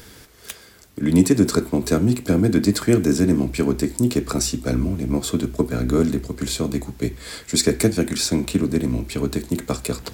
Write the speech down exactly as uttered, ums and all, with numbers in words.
L'unité de traitement thermique permet de détruire des éléments pyrotechniques et principalement les morceaux de propergol des propulseurs découpés, jusqu'à quatre virgule cinq kilos d'éléments pyrotechniques par carton.